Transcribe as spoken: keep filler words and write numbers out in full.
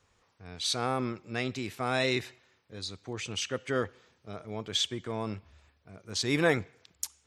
Uh, Psalm ninety-five is a portion of Scripture uh, I want to speak on uh, this evening.